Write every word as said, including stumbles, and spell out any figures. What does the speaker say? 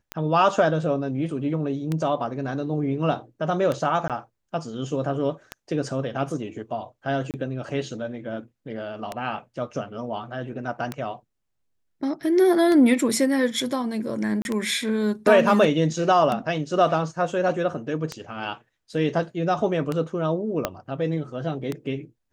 他们挖出来的时候呢，女主就用了阴招把这个男的弄晕了，但他没有杀他，他只是说他说这个仇得他自己去报，他要去跟那个黑石的那个那个老大叫转轮王，他要去跟他单挑。哦，哎，那那女主现在知道那个男主是当年。对他们已经知道了，他已经知道当时他，所以他觉得很对不起他呀，所以他因为他后面不是突然悟了嘛，他被那个和尚给给